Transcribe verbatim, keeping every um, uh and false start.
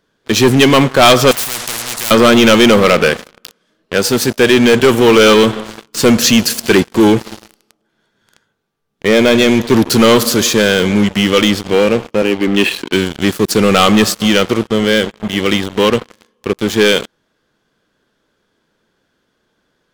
že v něm mám kázat své první kázání na Vinohradech. Já jsem si tedy nedovolil sem přijít v triku. Je na něm Trutnov, což je můj bývalý sbor. Tady by mě vyfoceno náměstí na Trutnově, bývalý sbor, protože